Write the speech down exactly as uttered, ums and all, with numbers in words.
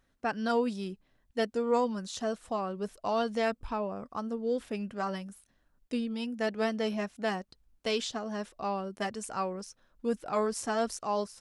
But know ye, that the Romans shall fall with all their power on the wolfing dwellings, deeming that when they have that, they shall have all that is ours, with ourselves also.